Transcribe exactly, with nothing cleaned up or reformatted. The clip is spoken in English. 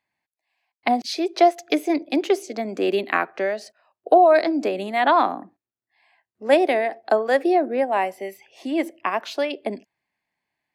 And she just isn't interested in dating actors or in dating at all. Later, Olivia realizes he is actually an